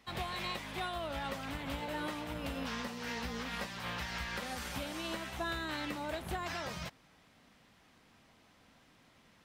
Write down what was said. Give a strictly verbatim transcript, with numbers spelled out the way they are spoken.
Boy next door, I wanna head on wheels. Just give me a fine motorcycle.